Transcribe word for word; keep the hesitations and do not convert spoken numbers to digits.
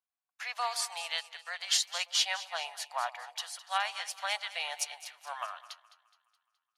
Prevost needed the British Lake Champlain Squadron to supply his planned advance into Vermont.